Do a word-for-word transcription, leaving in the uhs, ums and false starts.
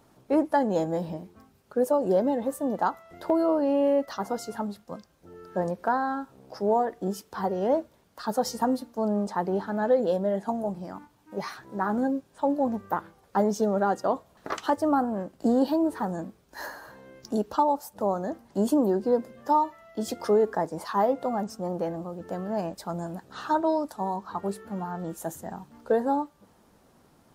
일단 예매해. 그래서 예매를 했습니다. 토요일 다섯 시 삼십 분. 그러니까 구월 이십팔일 다섯 시 삼십 분 자리 하나를 예매를 성공해요. 야, 나는 성공했다. 안심을 하죠. 하지만 이 행사는, 이 팝업 스토어는 이십육일부터 이십구일까지 사 일 동안 진행되는 거기 때문에 저는 하루 더 가고 싶은 마음이 있었어요. 그래서